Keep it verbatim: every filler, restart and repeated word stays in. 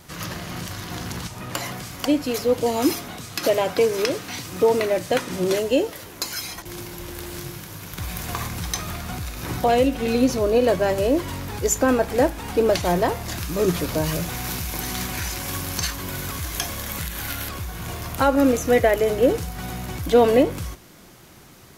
सारी चीज़ों को हम चलाते हुए दो मिनट तक भूनेंगे। ऑयल रिलीज़ होने लगा है, इसका मतलब कि मसाला भुन चुका है। अब हम इसमें डालेंगे जो हमने